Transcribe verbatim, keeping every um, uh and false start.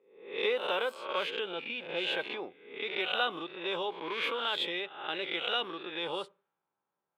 એ તરત સ્પષ્ટ નથી થઈ શક્યું કે કેટલા મૃતદેહો પુરુષોના છે અને કેટલા મૃતદેહો